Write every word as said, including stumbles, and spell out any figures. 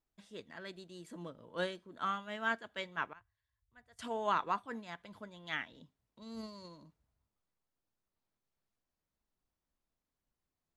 เห็นอะไรดีๆเสมอเว้ยคุณอ้อมไม่ว่าจะเป็นแบบว่ามันจะโชว์อะว่าคนเนี้ยเป็นคนยังไงอืม